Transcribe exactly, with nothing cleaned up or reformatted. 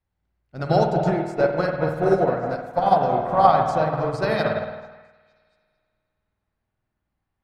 And the multitudes that went before and that followed cried, saying, Hosanna!